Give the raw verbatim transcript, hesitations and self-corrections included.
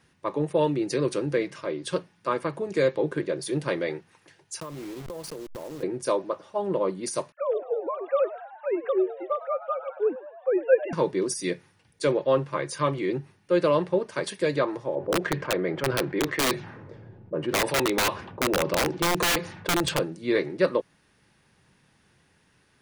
白宮方面正喺度準備提出大法官嘅補缺人選提名，參議院多數黨領袖麥康奈爾十後表示，將會安排參議院對特朗普提出嘅任何補缺提名進行表決。民主黨方面話，共和黨應該遵循二零一六